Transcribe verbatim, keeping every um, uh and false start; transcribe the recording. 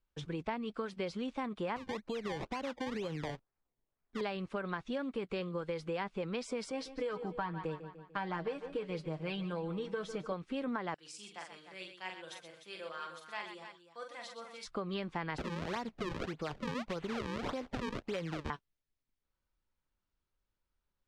Los británicos deslizan que algo puede estar ocurriendo. La información que tengo desde hace meses es preocupante, a la vez que desde Reino Unido se confirma la visita del rey Carlos tercero a Australia, otras voces comienzan a señalar que la situación podría no ser tan espléndida.